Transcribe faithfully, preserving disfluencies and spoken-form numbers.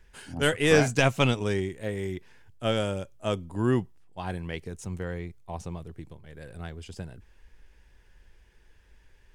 There is definitely a, a a group. Well, I didn't make it. Some very awesome other people made it, and I was just in it.